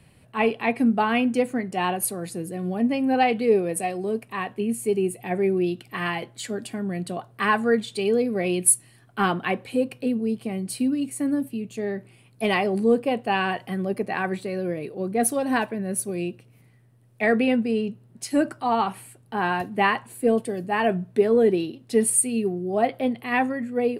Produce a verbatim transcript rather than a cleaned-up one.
I, I combine different data sources, and one thing that I do is I look at these cities every week at short-term rental average daily rates. Um, I pick a weekend two weeks in the future, and I look at that and look at the average daily rate. Well, guess what happened this week? Airbnb took off uh, that filter, that ability to see what an average rate